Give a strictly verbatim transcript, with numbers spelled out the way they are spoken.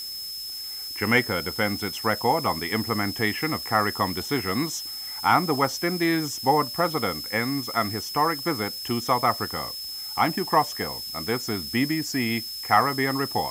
Jamaica defends its record on the implementation of CARICOM decisions, and the West Indies board president ends an historic visit to South Africa. I'm Hugh Crosskill, and this is B B C Caribbean Report.